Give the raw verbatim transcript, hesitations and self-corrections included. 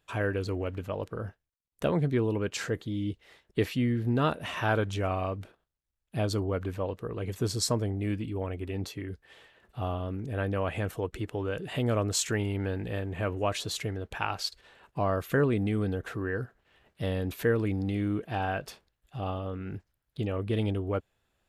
hired as a web developer. That one can be a little bit tricky if you've not had a job as a web developer. Like if this is something new that you want to get into. Um, and I know a handful of people that hang out on the stream and, and have watched the stream in the past are fairly new in their career and fairly new at, um, you know, getting into web